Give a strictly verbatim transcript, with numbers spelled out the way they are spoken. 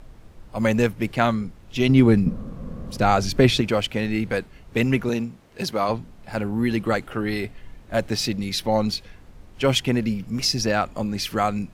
I mean, they've become genuine stars, especially Josh Kennedy, but Ben McGlynn as well had a really great career at the Sydney Swans. Josh Kennedy misses out on this run